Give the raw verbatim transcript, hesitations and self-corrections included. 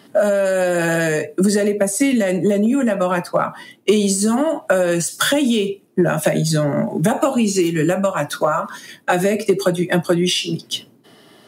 euh, vous allez passer la, la nuit au laboratoire. Et ils ont euh, sprayé, là, enfin ils ont vaporisé le laboratoire avec des produits, un produit chimique.